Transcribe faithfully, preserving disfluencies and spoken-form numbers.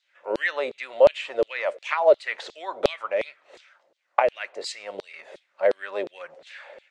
really do much in the way of politics or governing, I'd like to see him leave. I really would.